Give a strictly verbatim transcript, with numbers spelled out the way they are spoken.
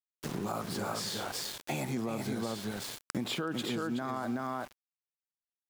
loves us. And he loves us. And church is not, not